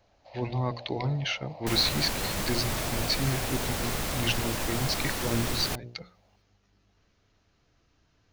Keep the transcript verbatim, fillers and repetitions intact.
Вона актуальніша у російських дезінформаційних випадках, ніж на українських лайв-сайтах.